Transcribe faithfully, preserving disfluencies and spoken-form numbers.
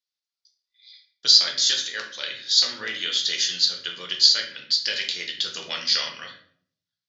Besides just airplay, some radio stations have devoted segments dedicated to the one genre.